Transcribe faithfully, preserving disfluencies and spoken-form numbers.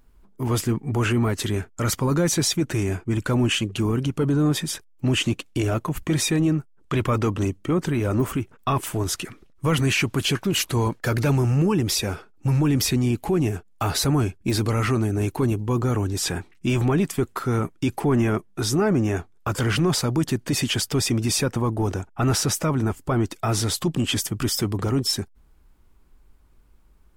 Возле Божьей Матери располагаются святые: великомученик Георгий Победоносец, мученик Иаков Персианин, преподобный Петр и Ануфрий Афонский. Важно еще подчеркнуть, что когда мы молимся, мы молимся не иконе, а самой изображенной на иконе Богородице. И в молитве к иконе Знамения отражено событие тысяча сто семидесятого года. Она составлена в память о заступничестве Пресвятой Богородицы